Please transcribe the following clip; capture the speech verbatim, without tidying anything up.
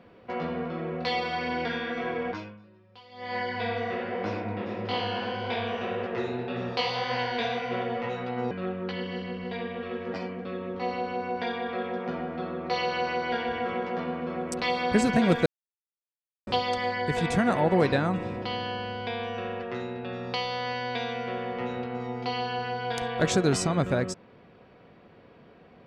Here's the thing with the, if you turn it all the way down, actually there's some effects.